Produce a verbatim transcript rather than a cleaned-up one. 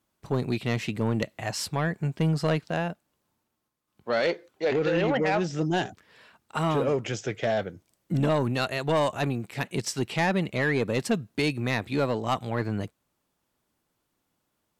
point we can actually go into S-Mart and things like that. Right? Yeah. What, they only you, have... what is the map? Um, oh, just the cabin. No, no. Well, I mean, it's the cabin area, but it's a big map. You have a lot more than the